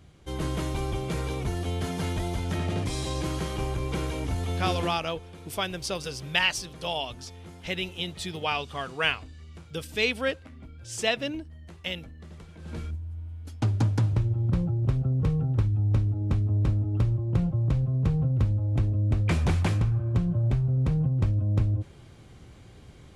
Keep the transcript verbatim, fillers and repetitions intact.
Colorado, who find themselves as massive dogs heading into the wild card round. The favorite, seven and